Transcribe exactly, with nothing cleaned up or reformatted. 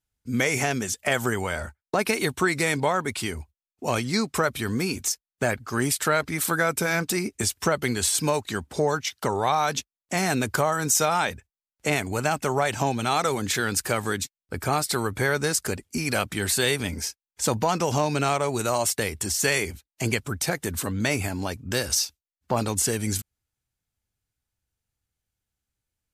Mayhem is everywhere, like at your pregame barbecue. While you prep your meats, that grease trap you forgot to empty is prepping to smoke your porch, garage, and the car inside. And without the right home and auto insurance coverage, the cost to repair this could eat up your savings. So bundle home and auto with Allstate to save and get protected from mayhem like this. Bundled savings.